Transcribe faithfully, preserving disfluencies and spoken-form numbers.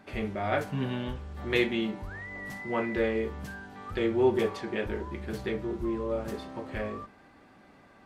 came back, mm-hmm. maybe one day they will get together because they will realize, okay,